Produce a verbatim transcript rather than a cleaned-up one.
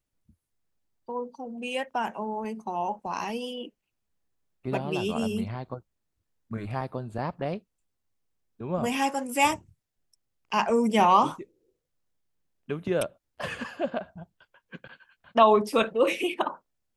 Tôi không biết bạn ơi, khó quá ý. Cái Bật đó là mí gọi là mười đi. hai con mười hai con giáp đấy, đúng không? Mười hai con giáp. À ừ Đúng nhỏ. chưa? Đúng chưa? Đầu chuột đuôi heo.